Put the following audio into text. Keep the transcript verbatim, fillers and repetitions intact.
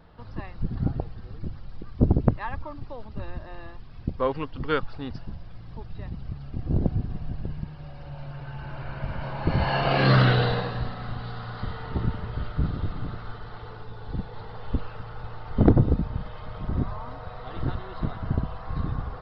Dat zijn. Ja, dan komt de volgende. Uh... Bovenop de brug, of niet? Groepje.